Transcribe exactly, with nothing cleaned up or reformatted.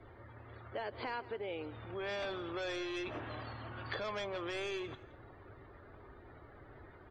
that's happening? With the coming of age